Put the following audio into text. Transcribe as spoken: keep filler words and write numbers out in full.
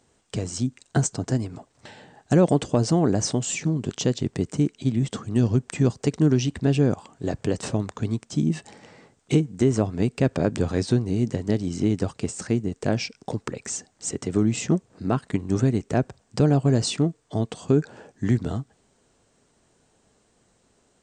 quasi instantanément. Alors en trois ans, l'ascension de ChatGPT illustre une rupture technologique majeure. La plateforme cognitive est désormais capable de raisonner, d'analyser et d'orchestrer des tâches complexes. Cette évolution marque une nouvelle étape dans la relation entre l'humain